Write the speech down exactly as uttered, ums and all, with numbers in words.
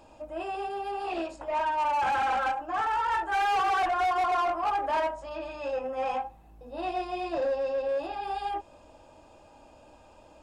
Ти шлях на дорогу да чи не їдь.